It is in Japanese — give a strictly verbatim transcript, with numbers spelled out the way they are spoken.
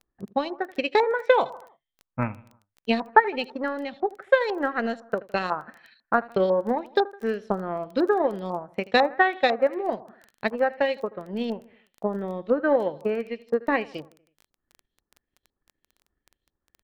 ポイント切り替えましょう。うん。やっぱりね、昨日ね、北斎の話とか、あともう一つ、その武道の世界大会でもありがたいことに、この武道芸術大使